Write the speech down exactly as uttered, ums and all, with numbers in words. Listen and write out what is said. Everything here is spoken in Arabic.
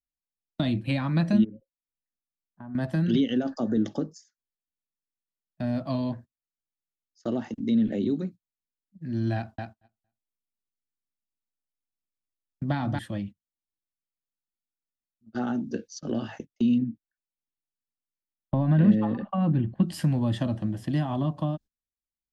طيب هي عامة هي عامة. ليه علاقة بالقدس؟ اه آه، صلاح الدين الأيوبي؟ لا، بعده شوية. بعد صلاح الدين. هو ملوش آه علاقة بالقدس مباشرة، بس ليه علاقة